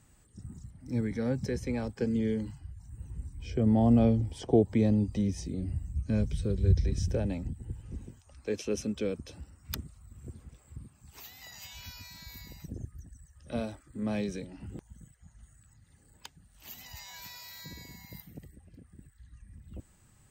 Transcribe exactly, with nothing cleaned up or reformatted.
Here we go, testing out the new Shimano Scorpion D C. Absolutely stunning. Let's listen to it. Amazing.